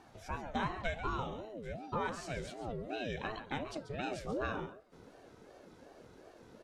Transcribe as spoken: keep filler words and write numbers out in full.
From that day on, bosses will be an enterprise for her.